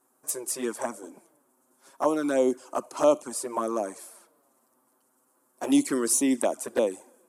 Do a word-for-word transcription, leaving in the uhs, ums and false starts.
certainty of heaven. I want to know a purpose in my life. And you can receive that today.